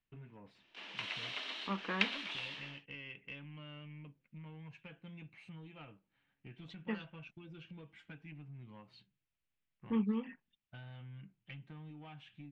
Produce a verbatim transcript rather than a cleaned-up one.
do negócio. Ok. Ok. É, é, é uma, uma, uma, um aspecto da minha personalidade. Eu estou sempre a olhar para as coisas com uma perspectiva de negócio. Pronto. Uhum. Um, então eu acho que